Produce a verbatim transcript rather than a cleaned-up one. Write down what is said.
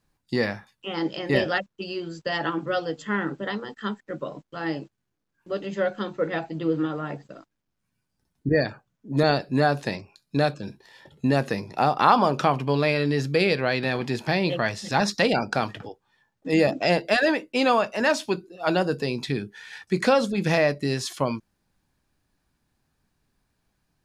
Yeah. And and yeah. they like to use that umbrella term, but I'm uncomfortable. Like, what does your comfort have to do with my life, though? Yeah, not nothing, nothing, nothing. I, I'm uncomfortable laying in this bed right now with this pain crisis. I stay uncomfortable. Yeah, and and I mean, you know, and that's what another thing too, because we've had this from